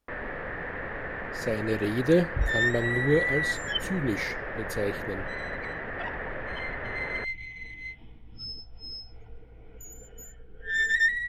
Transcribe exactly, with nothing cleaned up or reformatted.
Seine Rede kann man nur als zynisch bezeichnen.